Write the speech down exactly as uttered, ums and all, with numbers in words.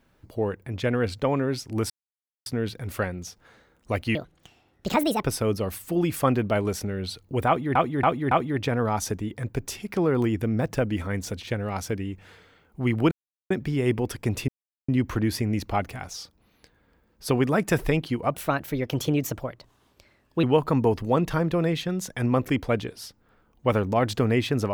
support, and generous donors, listeners, and friends like you. Because these episodes are fully funded by listeners, without your, out your, out your, out your generosity, and particularly the meta behind such generosity, we wouldn't be able to continue producing these podcasts. So we'd like to thank you upfront for your continued support. We welcome both one-time donations and monthly pledges, whether large donations of